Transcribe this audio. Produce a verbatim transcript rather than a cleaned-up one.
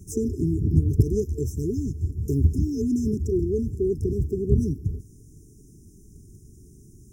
Son, y me gustaría, ojalá, en cada uno de nuestros lugares poder tener este equipamiento.